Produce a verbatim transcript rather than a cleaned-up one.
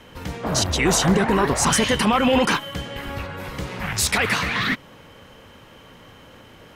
地球侵略などさせてたまるものか。近いか。